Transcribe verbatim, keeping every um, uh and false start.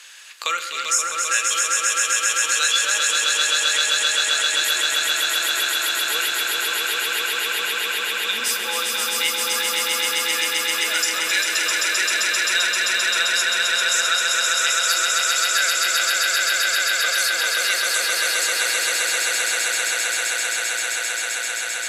کار خیلی